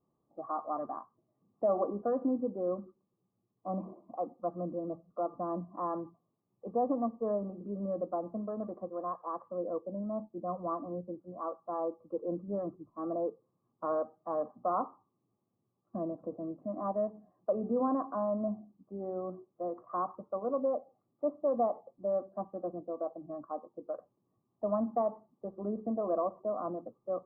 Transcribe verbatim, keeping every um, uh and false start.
the hot water bath. So what you first need to do, and I recommend doing this with gloves on, um, it doesn't necessarily need to be near the Bunsen burner because we're not actually opening this. We don't want anything from the outside to get into here and contaminate our, our broth, or in this case, our nutrient adder. But you do want to undo the top just a little bit, just so that the pressure doesn't build up in here and cause it to burst. So once that's just loosened a little, still on there, but still